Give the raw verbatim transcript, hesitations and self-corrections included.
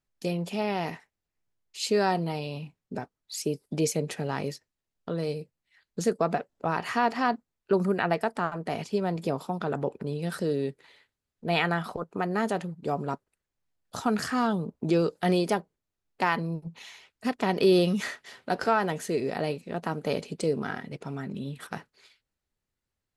เจนแค่เชื่อในแบบ decentralize ก็เลยรู้สึกว่าแบบว่าถ้าถ้าลงทุนอะไรก็ตามแต่ที่มันเกี่ยวข้องกับระบบนี้ก็คือในอนาคตมันน่าจะถูกยอมรับค่อนข้างเยอะอันนี้จากการคาดการณ์เอง แล้วก็หนังสืออะไรก็ตามแต่ที่เจอมาในประมาณนี้ค่ะ